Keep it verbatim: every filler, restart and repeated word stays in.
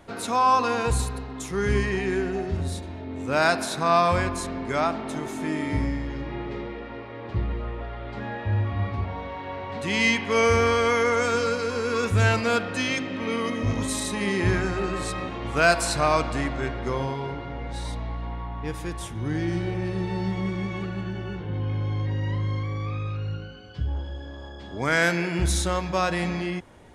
Tallest trees, that's how it's got to feel. Deeper than the deep blue sea is, that's how deep it goes, if it's real. When somebody needs